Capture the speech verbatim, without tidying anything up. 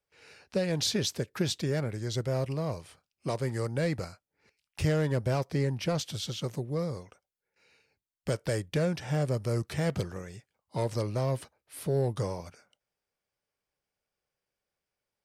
They insist that Christianity is about love, loving your neighbour, caring about the injustices of the world. But they don't have a vocabulary of the love for God.